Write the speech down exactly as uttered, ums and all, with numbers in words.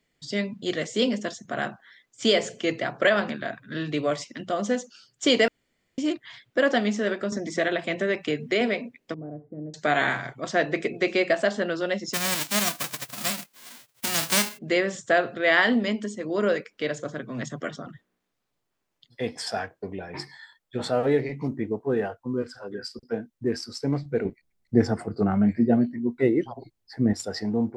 y recién estar separado, si es que te aprueban el, el divorcio. Entonces, sí, debe ser difícil, pero también se debe concientizar a la gente de que deben tomar acciones para, o sea, de que, de que casarse no es una decisión porque debes estar realmente seguro de que quieras pasar con esa persona. Exacto, Gladys. Yo sabía que contigo podía conversar de estos, de estos temas, pero desafortunadamente ya me tengo que ir. Se me está haciendo un